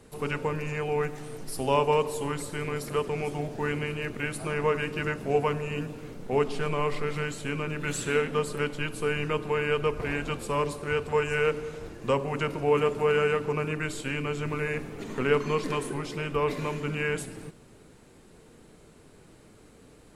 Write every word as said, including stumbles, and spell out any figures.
Господи, помилуй. Слава Отцу и Сыну и Святому Духу, и ныне и присно, и во веки веков. Аминь. Отче наш, же и си на небесех, да святится имя Твое, да приедет царствие Твое, да будет воля Твоя, яко на небеси и на земли. Хлеб наш насущный дашь нам днесь,